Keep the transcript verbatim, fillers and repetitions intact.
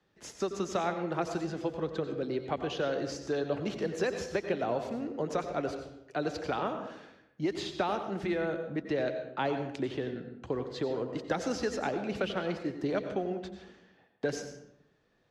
Sozusagen hast du diese Vorproduktion überlebt. Publisher ist äh, noch nicht entsetzt weggelaufen und sagt, alles, alles klar. Jetzt starten wir mit der eigentlichen Produktion. Und ich, das ist jetzt eigentlich wahrscheinlich der Punkt, dass